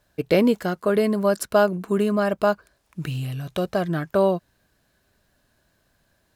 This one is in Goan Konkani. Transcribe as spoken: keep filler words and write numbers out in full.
टायटॅनिकाकडेन वचपाक बुडी मारपाक भियेलो तो तरणाटो.